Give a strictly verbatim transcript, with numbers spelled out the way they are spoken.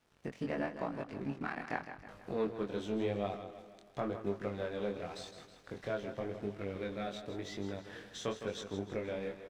desetlja konvertibilnih maraka. On podrazumijeva pametno upravljanje led rasvetom. Kad kažem pametno upravljanje led rasvetom, mislim na softversko upravljanje